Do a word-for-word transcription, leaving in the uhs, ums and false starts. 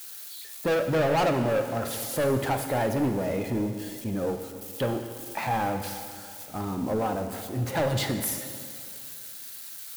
There, there are a lot of them are, are faux tough guys anyway who, you know, don't have um, a lot of intelligence.